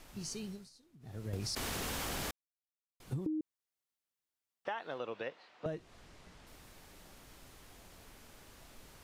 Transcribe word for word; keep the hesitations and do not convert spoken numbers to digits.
Be seeing him soon at a race. Who that in a little bit, but